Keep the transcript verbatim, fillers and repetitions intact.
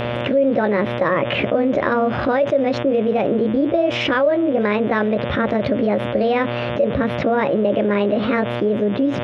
Gründonnerstag und auch heute möchten wir wieder in die Bibel schauen, gemeinsam mit Pater Tobias Breer, dem Pastor in der Gemeinde Herz Jesu Duisburg.